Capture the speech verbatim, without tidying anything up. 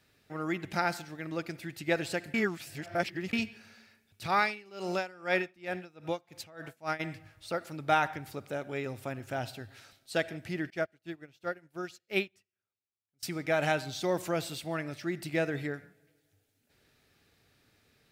I'm going to read the passage we're going to be looking through together. Second Peter, tiny little letter right at the end of the book. It's hard to find. Start from the back and flip that way. You'll find it faster. Second Peter chapter three. We're going to start in verse eight. See what God has in store for us this morning. Let's read together here.